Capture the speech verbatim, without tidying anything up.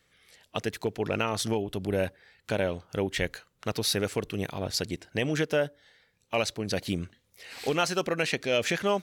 A teďko podle nás dvou to bude Karel Rouček. Na to si ve Fortuně ale vsadit nemůžete, alespoň zatím. Od nás je to pro dnešek všechno.